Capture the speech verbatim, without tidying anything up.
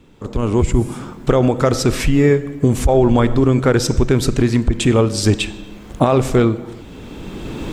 Cartonaș roșu, vreau măcar să fie un faul mai dur în care să putem să trezim pe ceilalți zece. Altfel,